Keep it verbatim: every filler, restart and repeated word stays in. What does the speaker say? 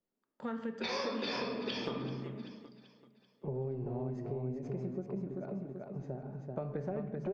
¿Cuál fue tu experiencia con el tema? Uy, no, es que, es que sí fue complicado. O sea, para empezar, para empezar,